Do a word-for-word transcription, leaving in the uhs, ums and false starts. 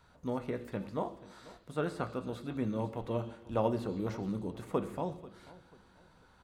nå helt frem til nå. Og så har de sagt at nå skal de begynne å, på å la disse obligasjonene gå til forfall.